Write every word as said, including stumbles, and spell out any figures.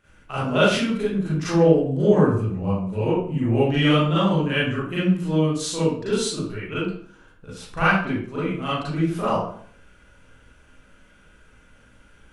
Unless you can control more than one vote, you will be unknown and your influence so dissipated as practically not to be felt.